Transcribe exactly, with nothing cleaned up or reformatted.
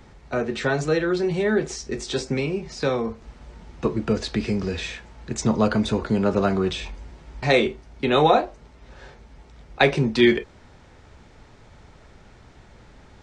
Uh, the translator isn't here, it's, it's just me, so... But we both speak English. It's not like I'm talking another language. Hey, you know what? I can do this.